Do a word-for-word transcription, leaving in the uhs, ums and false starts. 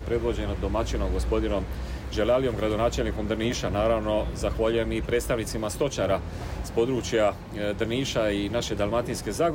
Predvođeno domaćinom gospodinom Želalijom, gradonačelnikom Drniša. Naravno, zahvaljujem i predstavnicima stočara s područja Drniša i naše Dalmatinske Zagore.